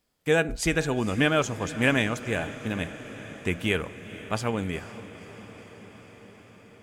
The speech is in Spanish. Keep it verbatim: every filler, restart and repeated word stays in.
Quedan siete segundos. Mírame a los ojos. Mírame, hostia. Mírame. Te quiero. Pasa buen día.